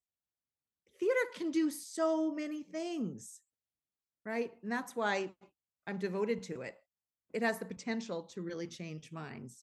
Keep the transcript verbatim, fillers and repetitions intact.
theater can do so many things, right? And that's why I'm devoted to it. It has the potential to really change minds.